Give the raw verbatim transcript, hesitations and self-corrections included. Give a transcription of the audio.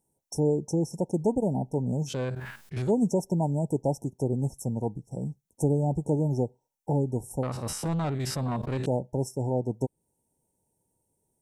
Čo, čo je ešte také dobré na tom je, že, že veľmi často mám nejaké tasky, ktoré nechcem robiť, hej. Ktoré ja napríklad viem, že oj, do f***a, Sonar by som mal presťahovať do